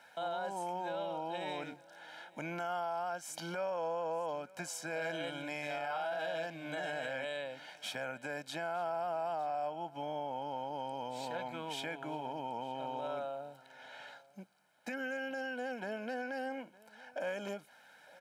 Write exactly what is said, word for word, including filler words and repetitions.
أسلول والناس لو تسألني عنك شرد أجاوبهم شقول ألف